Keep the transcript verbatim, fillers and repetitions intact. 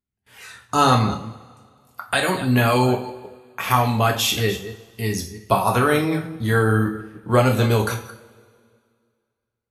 Um, I don't know how much it is bothering your run-of-the-mill